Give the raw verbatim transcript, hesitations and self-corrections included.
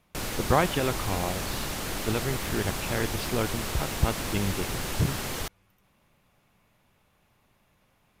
The bright yellow cars delivering food have carried the slogan "Put Put Ding Ding".